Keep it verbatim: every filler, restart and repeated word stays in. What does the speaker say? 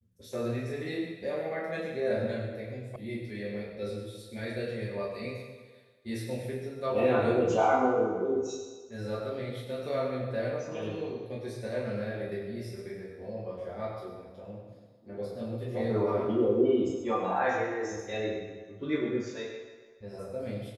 Os Estados Unidos ele é uma máquina de guerra, né? Tem conflito e é uma das indústrias que mais dá dinheiro lá dentro. E esse conflito acaba É, a venda de mudando arma deles. exatamente tanto a arma interna Sim. quanto, quanto externa, né? Vender míssil, vender bomba, jato. Então, o negócio dá muito dinheiro lá. Tecnologia aí, espionagem, né? Eles entendem tudo envolvido isso aí. Exatamente.